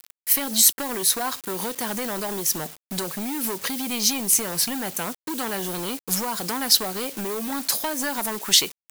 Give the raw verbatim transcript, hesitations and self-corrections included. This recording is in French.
Faire du sport le soir peut retarder l'endormissement. Donc mieux vaut privilégier une séance le matin ou dans la journée, voire dans la soirée, mais au moins trois heures avant le coucher.